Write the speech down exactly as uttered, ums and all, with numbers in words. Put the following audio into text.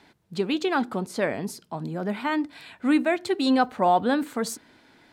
The original concerns, on the other hand, revert to being a problem for